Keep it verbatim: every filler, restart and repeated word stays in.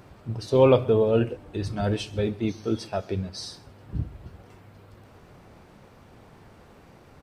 The soul of the world is nourished by people's happiness.